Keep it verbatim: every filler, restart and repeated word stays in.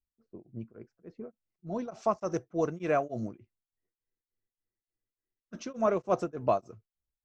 microexpresiilor, mă uit la fața de pornire a omului. Ce om are o față de bază?